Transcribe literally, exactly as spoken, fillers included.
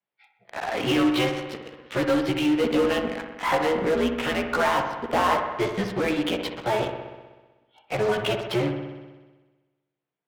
Uh, you know, just for those of you that don't haven't really kind of grasped that, this is where you get to play. Everyone gets to